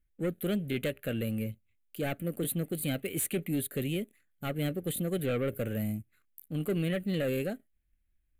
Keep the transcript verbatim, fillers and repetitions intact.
वो तुरंत डिटेक्ट कर लेंगे कि आपने कुछ ना कुछ यहाँ पे स्क्रिप्ट यूज़ करी है, आप यहाँ पे कुछ ना कुछ गड़बड़ कर रहे हैं। उनको मिनट नहीं लगेगा,